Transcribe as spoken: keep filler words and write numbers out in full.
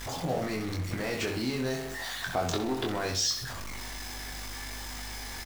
homem médio ali, né? Adulto, mas